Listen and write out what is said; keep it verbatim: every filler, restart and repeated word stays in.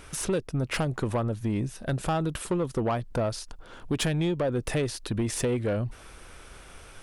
slit in the trunk of one of these, and found it full of the white dust, which I knew by the taste to be sago.